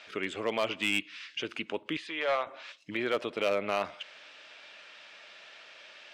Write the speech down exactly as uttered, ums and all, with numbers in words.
ktorý zhromaždí všetky podpisy a vyzerá to teda na